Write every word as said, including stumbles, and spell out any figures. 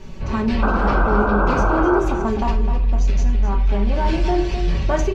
थाने में polling notice और सफलतापूर्वक प्रशिक्षण प्राप्त करने वाले